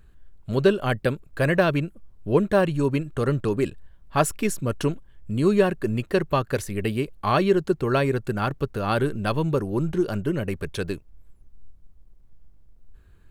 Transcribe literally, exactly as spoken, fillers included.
முதல் ஆட்டம் கனடாவின் ஒன்டாரியோவின் டொரன்டோவில் ஹஸ்கிஸ் மற்றும் நியூயார்க் நிக்கர்பாக்கர்ஸ் இடையே ஆயிரத்து தொள்ளாயிரத்து நாற்பத்து ஆறு நவம்பர் ஒன்று அன்று நடைபெற்றது.